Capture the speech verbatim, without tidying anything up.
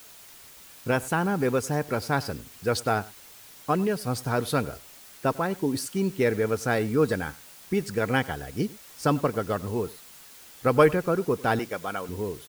र साना व्यवसाय प्रशासन जस्ता अन्य संस्थाहरूसँग तपाईको स्किन केयर व्यवसाय योजना पिच गर्नका लागि सम्पर्क गर्नुहोस् र बैठकहरूको तालिका बनाउनुहोस्।